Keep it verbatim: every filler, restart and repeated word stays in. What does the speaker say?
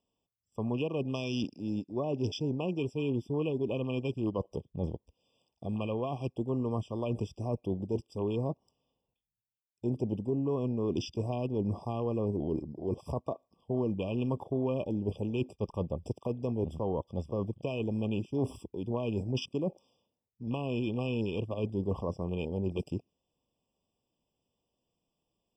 فمجرد ما يواجه شيء ما يقدر يسويه بسهوله يقول انا ماني ذكي ويبطل نظبط. اما لو واحد تقول له ما شاء الله انت اجتهدت وقدرت تسويها، انت بتقول له انه الاجتهاد والمحاوله والخطا هو اللي بيعلمك، هو اللي بيخليك تتقدم تتقدم وتتفوق. فبالتالي لما يشوف يواجه مشكله ما ما يرفع يده يقول خلاص انا ماني ذكي.